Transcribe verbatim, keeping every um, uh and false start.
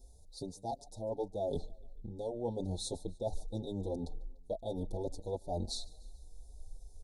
Since that terrible day, no woman has suffered death in England for any political offence.